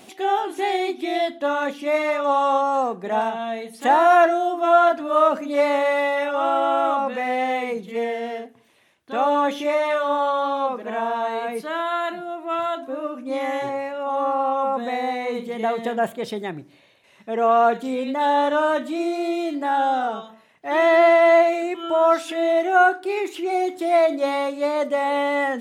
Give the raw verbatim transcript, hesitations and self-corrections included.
Skončte to się ograj, carów o dwóch nie obejdzie. To się ograj, carów o dwóch nie obejdzie. Nauczona z kieszeniami. Rodzina, rodzina, ej, po szerokim świecie nie jeden.